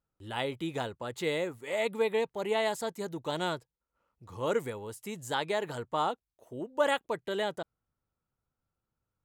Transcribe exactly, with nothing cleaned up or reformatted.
लायटी घालपाचे वेगवेगळे पर्याय आसात ह्या दुकानांत. घर वेवस्थीत जाग्यार घालपाक खूब बऱ्याक पडटलें आतां.